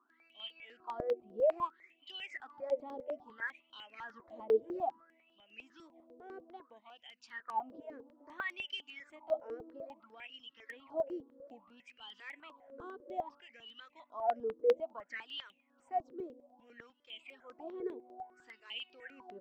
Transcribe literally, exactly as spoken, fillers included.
और एक औरत ये है जो इस अत्याचार के खिलाफ आवाज उठा रही है। मम्मी जी, आपने बहुत अच्छा काम किया। कहानी के दिल से तो आपके लिए दुआ ही निकल रही होगी कि बीच बाजार में आपने उसकी गरिमा को और लूटने से बचा लिया। सच में ये लोग कैसे होते हैं ना, सगाई तोड़ी